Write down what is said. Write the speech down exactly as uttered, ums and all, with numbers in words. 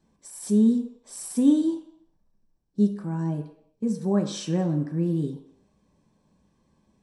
"See, see!" he cried, his voice shrill and greedy.